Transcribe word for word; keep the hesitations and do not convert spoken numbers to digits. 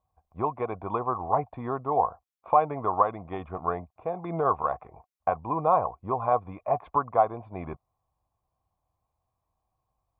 You'll get it delivered right to your door. Finding the right engagement ring can be nerve-wracking. At Blue Nile, you'll have the expert guidance needed.